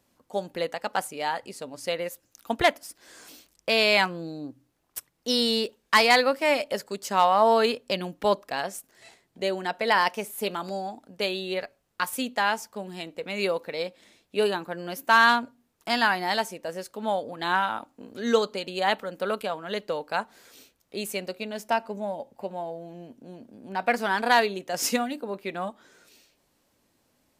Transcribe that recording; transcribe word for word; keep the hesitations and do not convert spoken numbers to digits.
completa capacidad y somos seres completos. Eh, y hay algo que escuchaba hoy en un podcast de una pelada que se mamó de ir a citas con gente mediocre. Y oigan, cuando uno está en la vaina de las citas es como una lotería de pronto lo que a uno le toca. Y siento que uno está como, como un, un, una persona en rehabilitación y como que uno